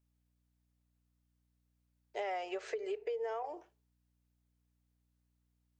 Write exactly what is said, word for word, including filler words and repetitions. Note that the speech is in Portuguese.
É, e o Felipe não...